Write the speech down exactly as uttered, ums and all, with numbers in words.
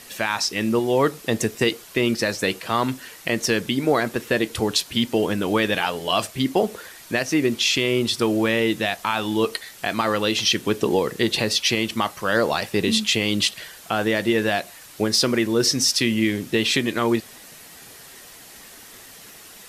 fast in the Lord and to take things as they come and to be more empathetic towards people in the way that I love people. And that's even changed the way that I look at my relationship with the Lord. It has changed my prayer life. It has mm-hmm. changed uh, the idea that when somebody listens to you, they shouldn't always